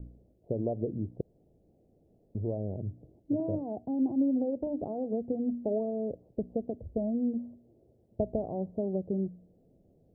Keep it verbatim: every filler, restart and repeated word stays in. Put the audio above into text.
So I love that you said who I am. Yeah, okay. And I mean, labels are looking for specific things, but they're also looking